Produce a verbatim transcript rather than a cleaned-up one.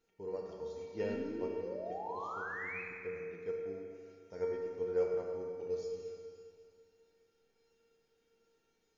Purvata rozvíjet, pak u těchto osob s různým typem handicapu, tak aby tito lidé opravdu podle svých